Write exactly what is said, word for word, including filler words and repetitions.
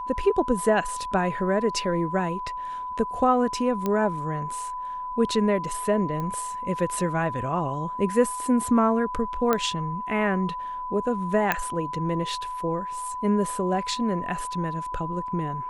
The people possessed by hereditary right the quality of reverence, which in their descendants, if it survive at all, exists in smaller proportion and with a vastly diminished force in the selection and estimate of public men.